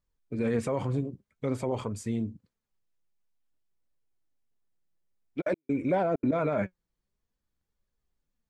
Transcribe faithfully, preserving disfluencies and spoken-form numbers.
زي سبعة وخمسين كده سبعة وخمسين. لا لا لا لا